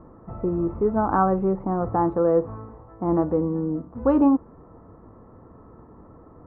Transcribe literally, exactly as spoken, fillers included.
the seasonal allergies here in Los Angeles, and I've been waiting